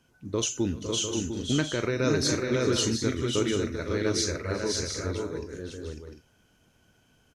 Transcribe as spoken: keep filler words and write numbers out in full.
Dos puntos. Dos puntos. Una carrera de circuito es un territorio de carreras cerrado cerrado de tres vueltas.